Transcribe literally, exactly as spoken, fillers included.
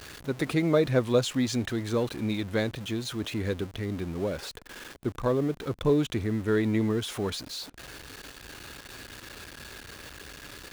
That the king might have less reason to exult in the advantages which he had obtained in the west, the Parliament opposed to him very numerous forces.